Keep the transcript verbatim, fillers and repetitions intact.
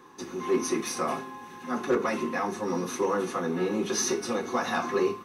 He's a complete superstar. I put a blanket down for him on the floor in front of me and he just sits on it quite happily.